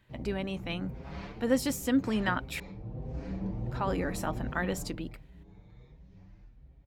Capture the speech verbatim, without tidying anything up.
do anything, but that's just simply not true. Call yourself an artist to be